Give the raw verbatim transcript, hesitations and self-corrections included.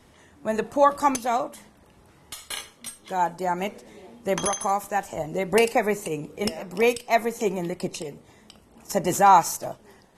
When the pork comes out, God damn it, they broke off that hen. They break everything. In, break everything in the kitchen. It's a disaster.